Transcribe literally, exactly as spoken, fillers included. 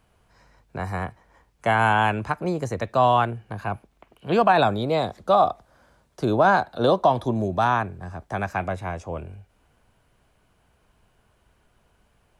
นะฮะการพักหนี้เกษตรกรนะครับนโยบายเหล่านี้เนี่ยก็ถือว่าหรือว่ากองทุนหมู่บ้านนะครับธนาคารประชาชน